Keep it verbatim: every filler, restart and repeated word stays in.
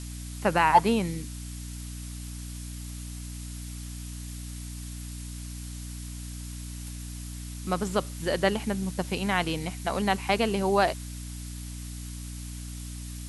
فبعدين ما بالظبط ده اللي احنا متفقين عليه، ان احنا قلنا الحاجة اللي هو